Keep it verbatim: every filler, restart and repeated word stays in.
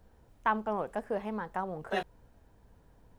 ตามกำหนดก็คือให้มาเก้าโมงครึ่ง